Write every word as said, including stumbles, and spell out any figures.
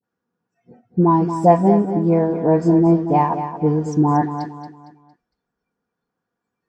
My seven-year resume gap is marked.